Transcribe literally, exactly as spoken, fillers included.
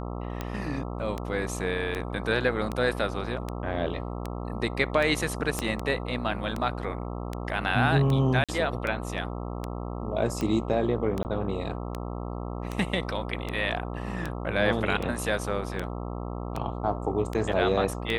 No, pues eh, entonces le pregunto a esta socio, Hágale. ¿de qué país es presidente Emmanuel Macron? ¿Canadá, No, Italia, socio. Francia? Voy a decir Italia porque no tengo ni idea. Como que ni idea. Era de No, ni idea. Francia, socio. No, ¿a poco usted Era sabía más eso? que